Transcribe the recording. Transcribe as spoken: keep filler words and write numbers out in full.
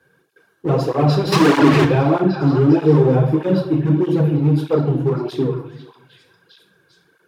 Les races s'identificaven amb zones geogràfiques i tipus definits per conformació.